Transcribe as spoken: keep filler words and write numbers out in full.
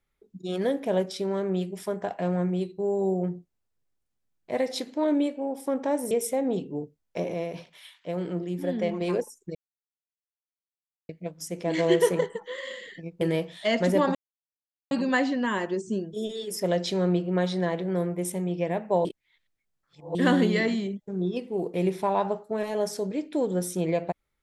menina que ela tinha um amigo, fanta- é um amigo, era tipo um amigo fantasia, esse amigo. É, é é um, um livro até Hum. meio assim, para você que é adolescente, né? É Mas tipo é um amigo imaginário, assim. isso, ela tinha um amigo imaginário, o nome desse amigo era Bob. Ah, e E aí? o amigo, ele falava com ela sobre tudo, assim, ele